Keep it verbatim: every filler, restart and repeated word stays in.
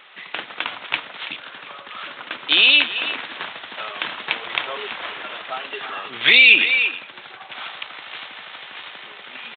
E. V.